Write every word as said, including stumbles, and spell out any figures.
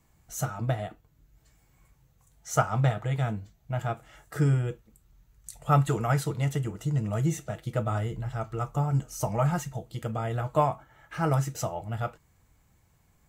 สามแบบสามแบบด้วยกันนะครับคือความจุน้อยสุดเนี่ยจะอยู่ที่หนึ่งร้อยยี่สิบแปดกิกะไบต์นะครับแล้วก็สองร้อยห้าสิบหกกิกะไบต์แล้วก็ห้าร้อยสิบสองนะครับ